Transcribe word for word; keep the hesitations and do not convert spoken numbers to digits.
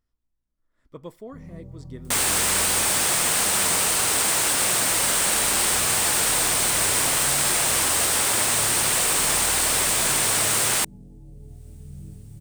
But before Haig was given